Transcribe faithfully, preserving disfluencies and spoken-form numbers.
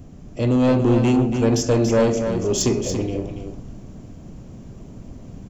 N O L Building, Grandstand Drive, Rosyth Avenue.